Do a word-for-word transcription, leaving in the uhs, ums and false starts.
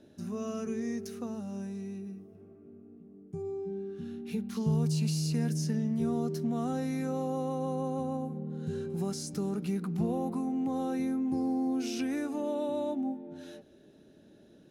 Дворы твои, и плоть и сердце льнет мое, в восторге к Богу моему живому.